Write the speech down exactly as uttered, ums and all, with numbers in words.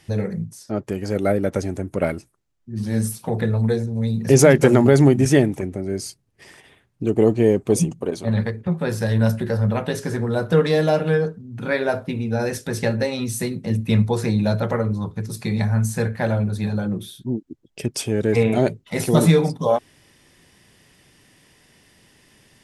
de Lorentz. No, tiene que ser la dilatación temporal. Es como que el nombre es muy Exacto, el nombre específico. es muy diciente, entonces yo creo que pues sí, por eso. En efecto, pues hay una explicación rápida, es que según la teoría de la re- relatividad especial de Einstein, el tiempo se dilata para los objetos que viajan cerca de la velocidad de la luz. Mm, Qué chévere. Ah, Eh, qué Esto ha sido bonito. comprobado